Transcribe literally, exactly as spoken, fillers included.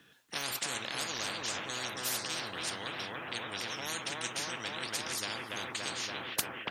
After an avalanche near the ski resort, it was hard to determine its exact location.